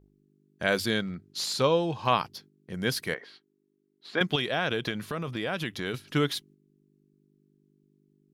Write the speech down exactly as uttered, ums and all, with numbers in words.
as in so hot in this case. Simply add it in front of the adjective to express